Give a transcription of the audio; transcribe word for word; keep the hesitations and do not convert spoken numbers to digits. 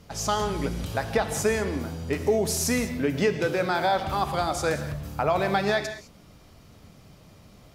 La sangle, la carte SIM et aussi le guide de démarrage en français. Alors les maniaques,